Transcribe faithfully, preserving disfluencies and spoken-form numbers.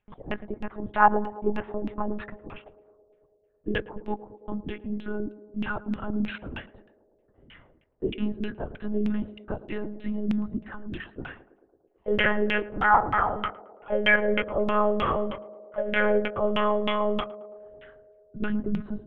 Heftiger Skandal in der Volksmeinung geforscht. Der Kuckuck und der Insel, die hatten einen Streit. Der Esel sagte nämlich, dass er sehr musikalisch sei. Sein ganzes